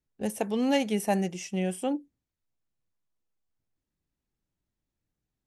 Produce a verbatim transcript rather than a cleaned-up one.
Mesela bununla ilgili sen ne düşünüyorsun?